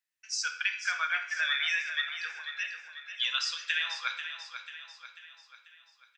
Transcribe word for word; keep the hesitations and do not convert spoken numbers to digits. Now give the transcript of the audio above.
Se ofrezca a pagarte la bebida que más te guste. Y en azul tenemos gas, tenemos gas, tenemos gas, tenemos gas, tenemos gas.